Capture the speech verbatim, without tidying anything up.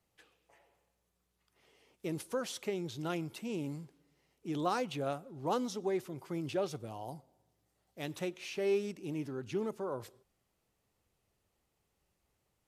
In First Kings nineteen, Elijah runs away from Queen Jezebel and takes shade in either a juniper or